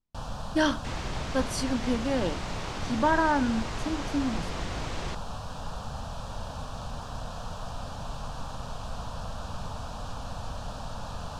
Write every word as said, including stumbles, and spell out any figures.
야, 나 지금 되게 기발한 생각 생각났어.